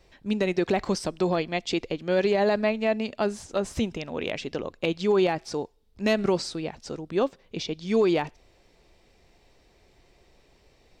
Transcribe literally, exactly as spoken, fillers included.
Minden idők leghosszabb dohai meccsét egy Murray ellen megnyerni, az, az szintén óriási dolog. Egy jól játszó, nem rosszul játszó Rublev, és egy jól játszó